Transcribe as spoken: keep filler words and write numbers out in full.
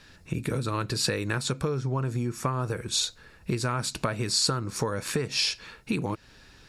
He goes on to say, now suppose one of you fathers is asked by his son for a fish. He won't